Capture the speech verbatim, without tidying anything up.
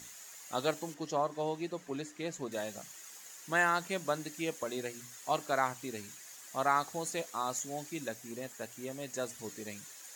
اگر تم کچھ اور کہو گی تو پولیس کیس ہو جائے گا۔ میں آنکھیں بند کیے پڑی رہی اور کراہتی رہی اور آنکھوں سے آنسوؤں کی لکیریں تکیے میں جذب ہوتی رہیں۔